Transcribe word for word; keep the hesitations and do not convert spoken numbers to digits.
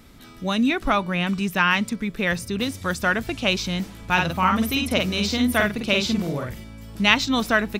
One-year program designed to prepare students for certification by the Pharmacy Technician Certification Board. National certification